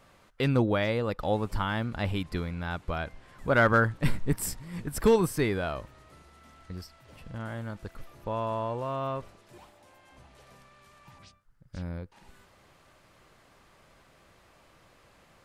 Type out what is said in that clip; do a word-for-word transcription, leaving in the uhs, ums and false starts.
in the way like all the time. I hate doing that, but whatever. it's it's cool to see though. I just try not to fall off. Uh,